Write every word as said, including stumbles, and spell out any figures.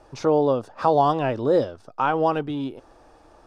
control of how long I live. I want to be